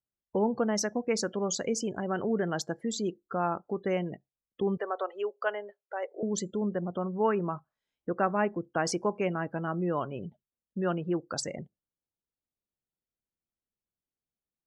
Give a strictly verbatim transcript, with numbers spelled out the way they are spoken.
Onko näissä kokeissa tulossa esiin aivan uudenlaista fysiikkaa, kuten tuntematon hiukkanen tai uusi tuntematon voima, joka vaikuttaisi kokeen aikana myoniin, myonihiukkaseen?